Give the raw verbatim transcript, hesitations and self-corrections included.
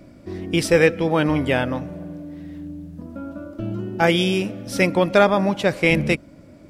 y se detuvo en un llano. Allí se encontraba mucha gente